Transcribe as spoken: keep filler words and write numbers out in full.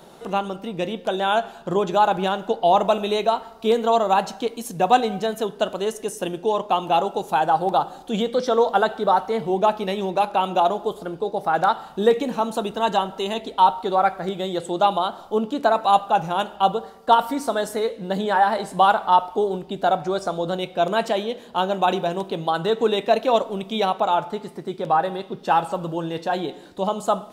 प्रधानमंत्री गरीब कल्याण रोजगार अभियान को और बल मिलेगा। केंद्र और राज्य के इस डबल इंजन से उत्तर प्रदेश के श्रमिकों और कामगारों को फायदा होगा। तो ये तो चलो अलग की बातें, होगा कि नहीं होगा कामगारों को, श्रमिकों को फायदा, लेकिन हम सब इतना जानते हैं कि आपके द्वारा कही गई यशोदा मां, उनकी तरफ आपका ध्यान अब काफी समय से नहीं आया है। इस बार आपको उनकी तरफ जो है संबोधन एक करना चाहिए, आंगनबाड़ी बहनों के मानदेय को लेकर के और उनकी यहां पर आर्थिक स्थिति के बारे में कुछ चार शब्द बोलने चाहिए। तो हम सब